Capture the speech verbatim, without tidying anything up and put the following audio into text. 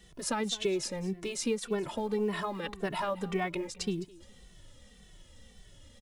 Besides Jason, Theseus went holding the helmet that held the dragon's teeth.